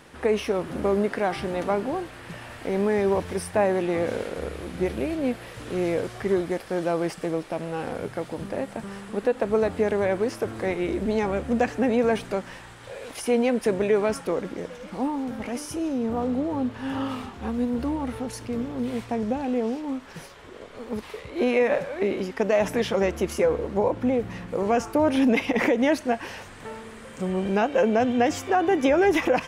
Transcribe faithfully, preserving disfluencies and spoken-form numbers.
Еще был некрашенный вагон, и мы его представили в Берлине, и Крюгер тогда выставил там на каком-то это. Вот это была первая выставка, и меня вдохновило, что все немцы были в восторге. О, в России вагон, Аммендорфовский, ну и так далее. О. И, и когда я слышала эти все вопли восторженные, конечно, думаю, надо, надо, значит, надо делать.